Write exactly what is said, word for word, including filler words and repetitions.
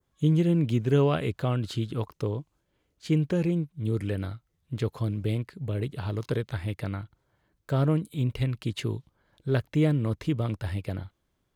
ᱤᱧᱨᱮᱱ ᱜᱤᱫᱽᱨᱟᱹᱣᱟᱜ ᱮᱠᱟᱣᱩᱱᱴ ᱡᱷᱤᱡ ᱚᱠᱛᱚ ᱪᱤᱱᱛᱟᱹ ᱨᱮᱧ ᱧᱩᱨ ᱞᱮᱱᱟ ᱡᱚᱠᱷᱚᱱ ᱵᱮᱝᱠ ᱵᱟᱹᱲᱤᱡ ᱦᱟᱞᱚᱛ ᱨᱮ ᱛᱟᱦᱮᱸ ᱠᱟᱱᱟ ᱠᱟᱨᱚᱱ ᱤᱧ ᱴᱷᱮᱱ ᱠᱤᱪᱷᱩ ᱞᱟᱹᱠᱛᱤᱭᱟᱱ ᱱᱚᱛᱷᱤ ᱵᱟᱝ ᱛᱟᱦᱮᱸ ᱠᱟᱱᱟ ᱾